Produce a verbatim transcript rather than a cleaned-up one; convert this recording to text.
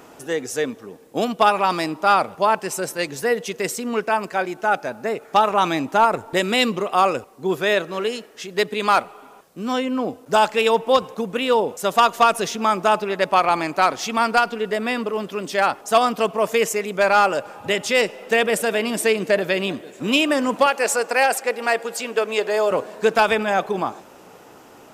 De exemplu, un parlamentar poate să se exercite simultan calitatea de parlamentar, de membru al guvernului și de primar. Noi nu. Dacă eu pot cu brio să fac față și mandatului de parlamentar și mandatului de membru într-un C A sau într-o profesie liberală, de ce trebuie să venim să intervenim? Nimeni nu poate să trăiască din mai puțin de o mie de euro cât avem noi acum.